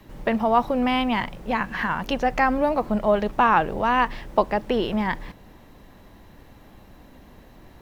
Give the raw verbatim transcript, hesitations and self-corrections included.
เป็นเพราะว่าคุณแม่เนี่ยอยากหากิจกรรมร่วมกับคุณโอ๊ตหรือเปล่าหรือว่าปกติเนี่ย